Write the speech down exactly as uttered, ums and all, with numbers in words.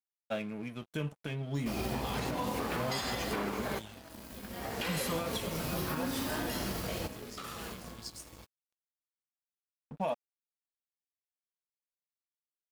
tenho e do tempo que tenho livre com outras coisas. Que saudades de fazer tanto. Opa,